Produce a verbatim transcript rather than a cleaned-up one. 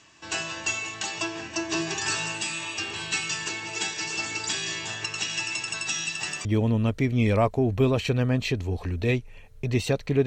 На півдні Іраку вбила щонайменше двох людей і десятки людей